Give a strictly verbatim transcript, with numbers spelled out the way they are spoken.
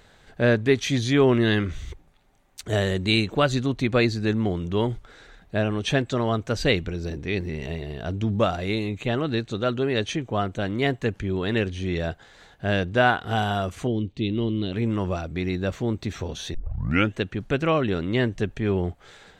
eh, decisione eh, di quasi tutti i paesi del mondo, erano centonovantasei presenti, quindi, eh, a Dubai, che hanno detto dal duemilacinquanta niente più energia eh, da uh, fonti non rinnovabili, da fonti fossili, niente più petrolio, niente più